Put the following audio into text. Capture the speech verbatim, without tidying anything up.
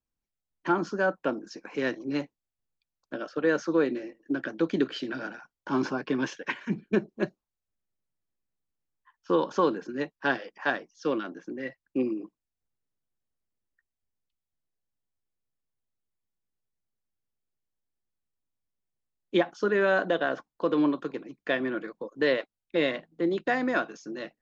タンスがあったんですよ、部屋にね。だからそれはすごいね、なんかドキドキしながらタンス開けました。そう、そうですね。はい、はい、そうなんですね。うん。いや、それはだから子供の時のいっかいめの旅行で、えーで、にかいめはですね、